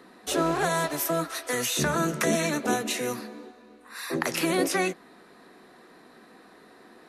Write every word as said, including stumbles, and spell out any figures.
So right before, there's something about you I can't take.